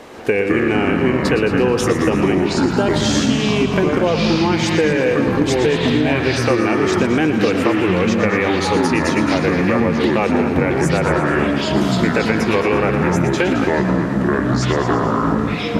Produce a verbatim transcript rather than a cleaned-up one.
Terină în cele două săptămâni, dar și pentru a cunoaște niște tineri extraordinari, niște mentori fabuloși care i-au însoțit și care i-au ajutat în realizarea intervențiilor lor artistice.